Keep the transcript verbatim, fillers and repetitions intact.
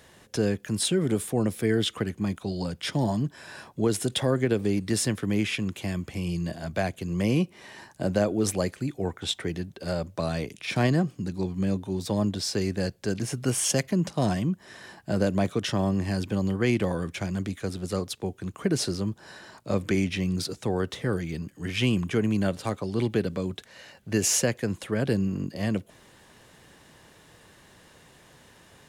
Uh, conservative foreign affairs critic Michael uh, Chong was the target of a disinformation campaign uh, back in May uh, that was likely orchestrated uh, by China. The Globe and Mail goes on to say that uh, this is the second time uh, that Michael Chong has been on the radar of China because of his outspoken criticism of Beijing's authoritarian regime. Joining me now to talk a little bit about this second threat and, and of